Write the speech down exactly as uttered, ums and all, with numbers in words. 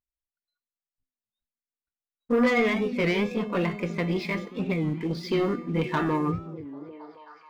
Una de las diferencias con las quesadillas es la inclusión de jamón.